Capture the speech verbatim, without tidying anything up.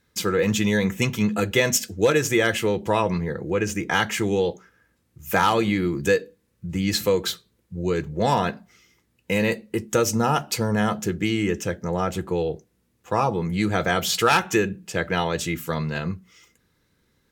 sort of engineering thinking against what is the actual problem here? What is the actual value that these folks would want? And it, it does not turn out to be a technological problem. You have abstracted technology from them,